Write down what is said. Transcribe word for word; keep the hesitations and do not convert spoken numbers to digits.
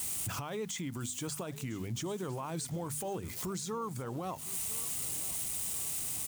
High achievers just like you enjoy their lives more fully, preserve their wealth.